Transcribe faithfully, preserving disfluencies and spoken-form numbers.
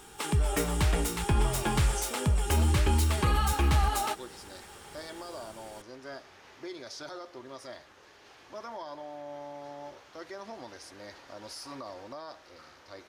ごいですね。大変まだあの全然紅が仕上がっておりません。まあでもあの竹の方もですね、あの素直な、えー、太